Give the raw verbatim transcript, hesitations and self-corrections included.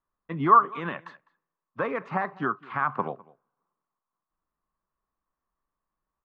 and you're in it. They attacked your capital.